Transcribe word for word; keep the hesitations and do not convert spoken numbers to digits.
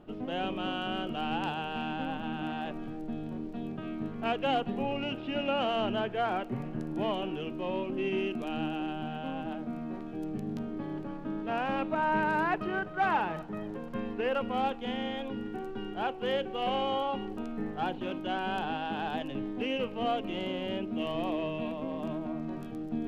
to spare my life. I got four little children, I got one little bald-head wife. Now if I should die, state of forgetting, I said so, I should die instead of forgetting so.